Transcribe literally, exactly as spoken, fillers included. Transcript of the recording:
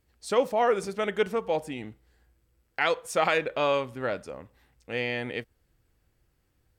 so far, this has been a good football team outside of the red zone. And if